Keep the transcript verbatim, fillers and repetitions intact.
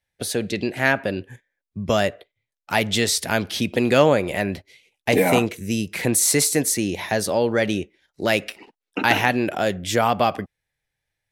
episode didn't happen, but I just, I'm keeping going. And I yeah. think the consistency has already, like, I had an, a job opportunity